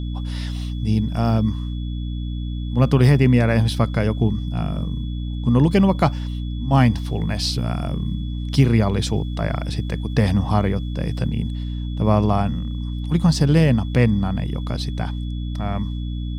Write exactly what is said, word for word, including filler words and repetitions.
Niin ähm, mulla tuli heti mieleen esimerkiksi vaikka joku, äh, kun on lukenut vaikka mindfulness-kirjallisuutta ja sitten kun tehnyt harjoitteita, niin tavallaan, olikohan se Leena Pennanen, joka sitä ähm,